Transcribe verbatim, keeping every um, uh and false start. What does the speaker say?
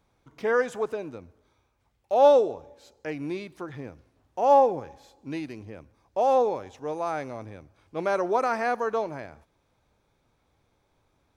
who carries within them always a need for Him, always needing Him, always relying on Him, no matter what I have or don't have.